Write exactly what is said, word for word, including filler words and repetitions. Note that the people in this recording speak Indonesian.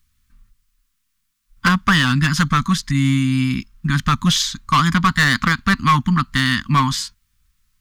apa ya, nggak sebagus di nggak sebagus kalau kita pakai trackpad maupun pakai mouse.